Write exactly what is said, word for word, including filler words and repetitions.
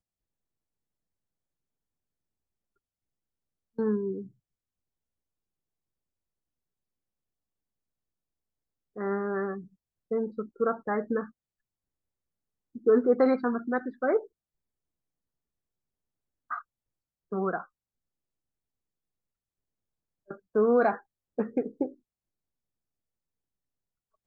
مم. آه. فين الشطورة بتاعتنا؟ انت قلت ايه تاني عشان ما سمعتش كويس؟ شطورة. شطورة.